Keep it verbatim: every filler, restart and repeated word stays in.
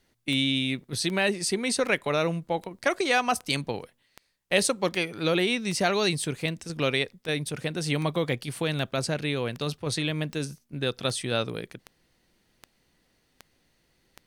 Y sí me, sí me hizo recordar un poco. Creo que lleva más tiempo, güey. Eso porque lo leí, dice algo de insurgentes, glorieta de insurgentes. Y yo me acuerdo que aquí fue en la Plaza Río. Entonces posiblemente es de otra ciudad, güey. Que...